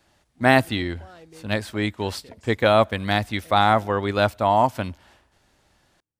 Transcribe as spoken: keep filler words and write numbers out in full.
Matthew. So next week we'll pick up in Matthew five where we left off, and